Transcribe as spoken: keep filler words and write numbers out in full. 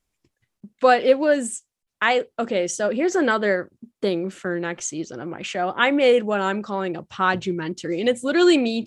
but it was, I, okay, so here's another thing for next season of my show. I made what I'm calling a podumentary, and it's literally me